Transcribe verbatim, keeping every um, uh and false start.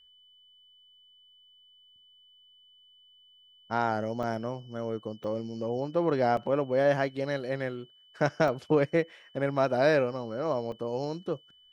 Ah, no, mano, me voy con todo el mundo junto porque ah, pues los voy a dejar aquí en el, en el, pues, en el matadero, no, bueno, vamos todos juntos.